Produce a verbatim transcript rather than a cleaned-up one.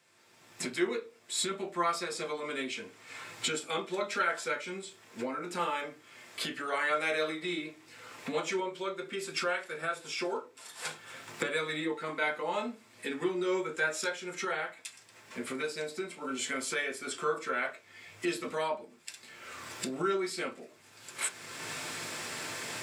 To do it, simple process of elimination. Just unplug track sections, one at a time. Keep your eye on that L E D. Once you unplug the piece of track that has the short, that L E D will come back on, and we'll know that that section of track, and for this instance, we're just going to say it's this curved track, is the problem. Really simple.